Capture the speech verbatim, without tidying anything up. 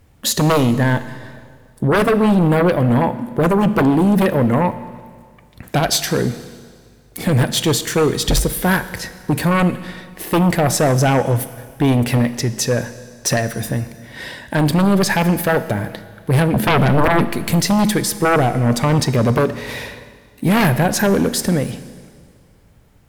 It's to me that whether we know it or not, whether we believe it or not, that's true. And that's just true. It's just a fact. We can't think ourselves out of being connected to, to everything. And many of us haven't felt that. We haven't felt that. And we'll continue to explore that in our time together. But yeah, that's how it looks to me.